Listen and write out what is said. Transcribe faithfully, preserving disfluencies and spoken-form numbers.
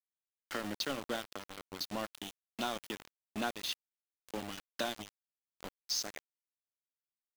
Her maternal grandfather was Marquis Navish, former daimyo of Saga.